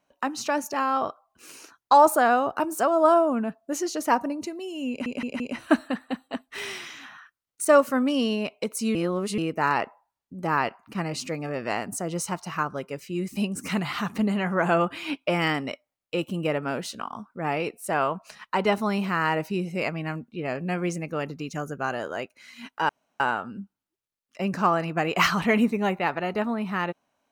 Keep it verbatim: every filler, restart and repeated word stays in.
I'm stressed out. Also, I'm so alone. This is just happening to me. So for me, it's usually that that kind of string of events. I just have to have like a few things kind of happen in a row, and it can get emotional, right? So I definitely had a few things. I mean, I'm, you know, no reason to go into details about it, like, uh, um, and call anybody out or anything like that. But I definitely had